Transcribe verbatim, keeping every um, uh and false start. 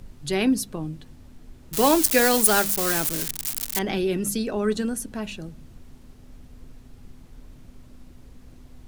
James Bond. Bond Girls Are Forever. An A M C original special.